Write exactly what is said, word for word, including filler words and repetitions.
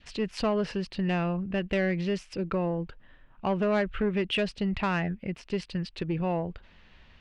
It solaces to know that there exists a gold, although I prove it just in time, its distance to behold.